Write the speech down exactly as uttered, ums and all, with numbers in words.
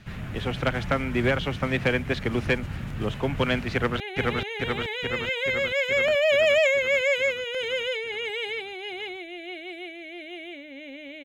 esos trajes tan diversos, tan diferentes que lucen los componentes y representantes.